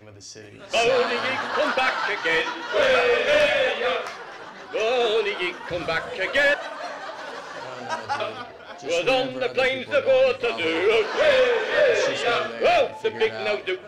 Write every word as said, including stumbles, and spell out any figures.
of the city. Koningik, come back again. Koningik, come back again. Was on the plains of Waterloo. Oh, the big no-do.